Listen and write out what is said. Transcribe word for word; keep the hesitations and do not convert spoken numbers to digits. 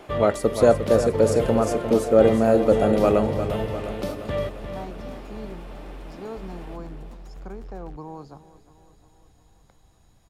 WhatsApp से आप कैसे पैसे कमा सकते हो उसके बारे में मैं आज बताने वाला हूँ।